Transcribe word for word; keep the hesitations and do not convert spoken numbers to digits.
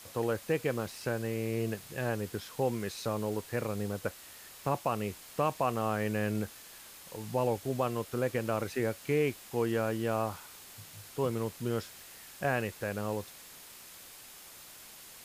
olleet tekemässä, niin äänityshommissa on ollut herran nimeltä Tapani Tapanainen, valokuvannut legendaarisia keikkoja ja toiminut myös äänittäjänä, ollut